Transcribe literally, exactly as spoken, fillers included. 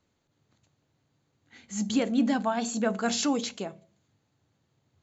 сбер не давай себя в горшочке